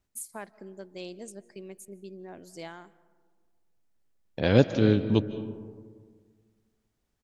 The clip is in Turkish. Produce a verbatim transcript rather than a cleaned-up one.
Biz farkında değiliz ve kıymetini bilmiyoruz ya. Evet, e, bu